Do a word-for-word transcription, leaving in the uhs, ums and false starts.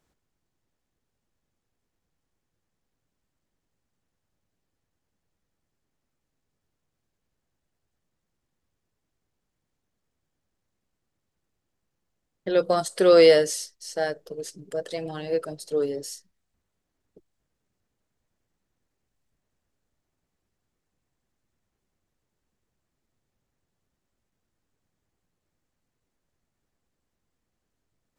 Que lo construyes, exacto, que es un patrimonio que construyes.